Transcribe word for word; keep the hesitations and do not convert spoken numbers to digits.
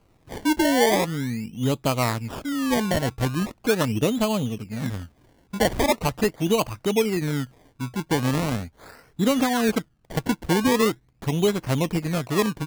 수도원이었다가 한 십 년 만에 백이십 원 이런 상황이거든요. 근데 산업 자체 구조가 바뀌어버리고 있는, 있기 때문에 이런 상황에서 자꾸 보도를 정부에서 잘못해주면 그건